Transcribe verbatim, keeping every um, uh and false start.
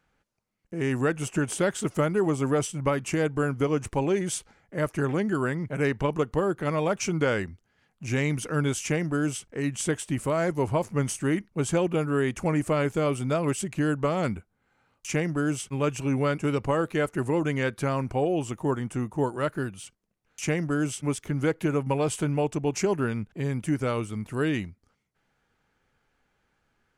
A registered sex offender was arrested by Chadbourne Village Police after lingering at a public park on Election Day. James Ernest Chambers, age sixty-five, of Huffman Street, was held under a twenty-five thousand dollars secured bond. Chambers allegedly went to the park after voting at town polls, according to court records. Chambers was convicted of molesting multiple children in two thousand three.